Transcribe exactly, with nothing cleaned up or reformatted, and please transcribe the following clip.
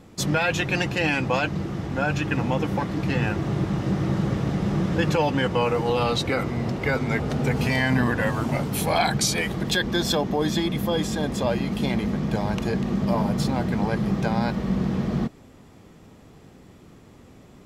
It's magic in a can, bud. Magic in a motherfucking can. They told me about it while I was getting getting the, the can or whatever, but fuck's sake. But check this out, boys. eighty-five cents. Oh, you can't even daunt it. Oh, it's not gonna let you daunt.